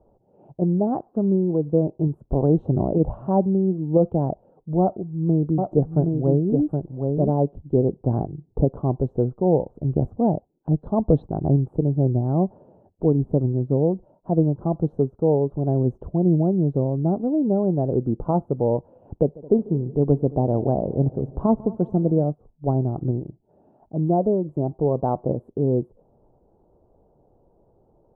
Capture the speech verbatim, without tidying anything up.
And that for me was very inspirational. It had me look at what maybe what different maybe ways, different ways that I could get it done to accomplish those goals. And guess what? I accomplished them. I'm sitting here now, forty-seven years old, having accomplished those goals when I was twenty-one years old, not really knowing that it would be possible, but thinking there was a better way. And if it was possible for somebody else, why not me? Another example about this is